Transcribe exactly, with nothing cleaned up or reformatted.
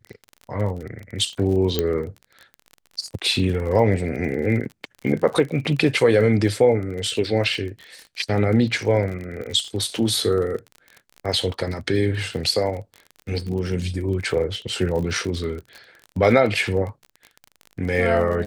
Voilà, on, on se pose, euh, tranquille. Voilà, on on- on- on n'est pas très compliqué, tu vois. Il y a même des fois, on, se rejoint chez, chez un ami, tu vois. On, on se pose tous euh, là, sur le canapé, juste comme ça. On, on joue aux jeux vidéo, tu vois. Ce ce genre de choses euh, banales, tu vois. Mais Ouais, euh,